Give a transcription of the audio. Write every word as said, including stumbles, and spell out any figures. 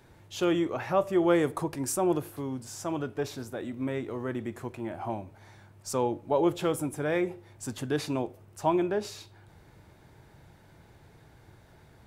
show you a healthier way of cooking some of the foods, some of the dishes that you may already be cooking at home. So what we've chosen today is a traditional Tongan dish.